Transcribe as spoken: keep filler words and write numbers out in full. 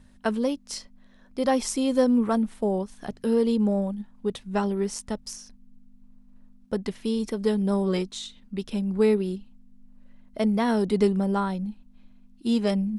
Of late did I see them run forth at early morn with valorous steps, but the feet of their knowledge became weary, and now do they malign, even